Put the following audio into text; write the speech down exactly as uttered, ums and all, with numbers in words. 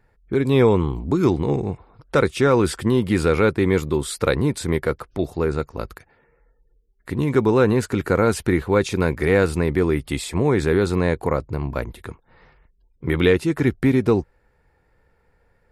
Вернее, он был, но торчал из книги, зажатой между страницами, как пухлая закладка. Книга была несколько раз перехвачена грязной белой тесьмой, завязанной аккуратным бантиком. Библиотекарь передал